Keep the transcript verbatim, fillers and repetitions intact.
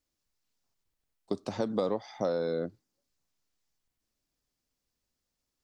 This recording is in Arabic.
كنت احب اروح آه،